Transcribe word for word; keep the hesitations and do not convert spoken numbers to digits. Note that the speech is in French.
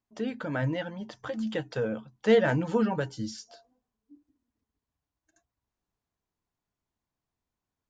comme un ermite prédicateur, tel un nouveau Jean-Baptiste.